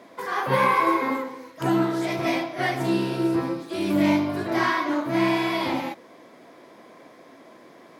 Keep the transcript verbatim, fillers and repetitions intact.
Quand j'étais petit, je disais tout à l'envers.